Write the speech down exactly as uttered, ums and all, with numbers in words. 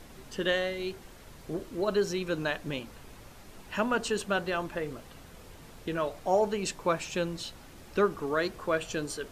today, what does even that mean? How much is my down payment? You know, all these questions, they're great questions that